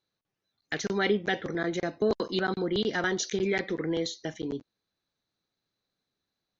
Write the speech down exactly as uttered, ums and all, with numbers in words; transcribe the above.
El seu marit va tornar al Japó i va morir abans que ella tornés de finit.